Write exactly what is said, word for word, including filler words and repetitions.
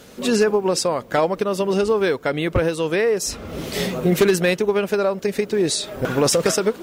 Dizer à população, ó, calma que nós vamos resolver, o caminho para resolver é esse. Infelizmente o governo federal não tem feito isso. A população quer saber o que